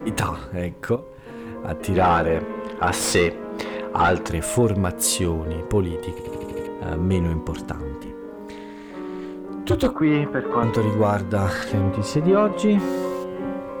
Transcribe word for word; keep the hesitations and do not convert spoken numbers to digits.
ecco, attirare a sé altre formazioni politiche eh, meno importanti. Tutto qui per quanto riguarda le notizie di oggi.